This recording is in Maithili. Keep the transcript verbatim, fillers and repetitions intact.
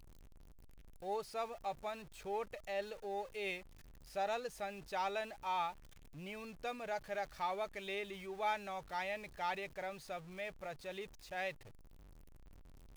ओसभ अपन छोट एलओए, सरल संचालन आ न्यूनतम रखरखावक लेल युवा नौकायन कार्यक्रमसभमे प्रचलित छथि।